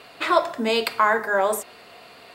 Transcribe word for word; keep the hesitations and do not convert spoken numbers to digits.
helped make our girls